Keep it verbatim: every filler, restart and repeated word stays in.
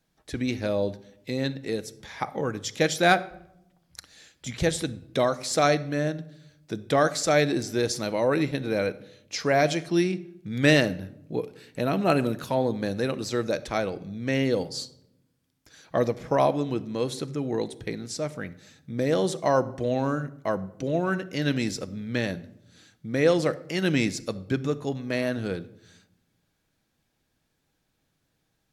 to be held in its power. Did you catch that? Do you catch the dark side, men? The dark side is this, and I've already hinted at it. Tragically, men, and I'm not even going to call them men. They don't deserve that title. Males are the problem with most of the world's pain and suffering. Males are born, are born enemies of men. Males are enemies of biblical manhood.